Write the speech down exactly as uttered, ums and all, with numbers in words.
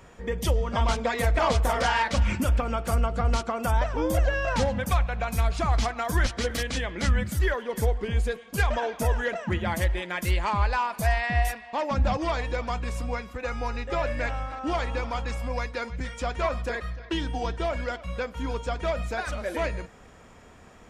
Big tune, a man got your counteract. Knock on, knock on, knock on, knock on that. Oh, me better than a shark and a ripple me name. Lyrics steer you to pieces, them out of rain. We are heading at the Hall of Fame. I wonder why them a this when for them money don't make. Why them a this when them picture don't take. Billboard don't wreck, them future don't set. Find them.